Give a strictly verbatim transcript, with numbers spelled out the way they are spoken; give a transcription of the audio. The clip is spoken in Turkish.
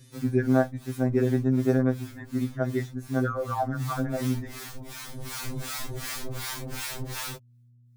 Üzerine üstesine gelebildim mi gelemedim mi bir iki ay geçmesine rağmen hala emin değilim.